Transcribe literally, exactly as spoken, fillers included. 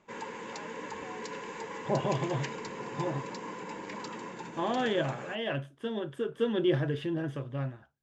哎呀，哎呀，这么这这么厉害的宣传手段呢、